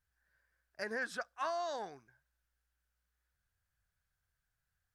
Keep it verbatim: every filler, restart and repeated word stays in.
and his own